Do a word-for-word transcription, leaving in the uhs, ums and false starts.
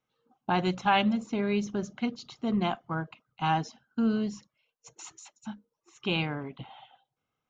By the time the series was pitched to the network as Who's S-S-Scared?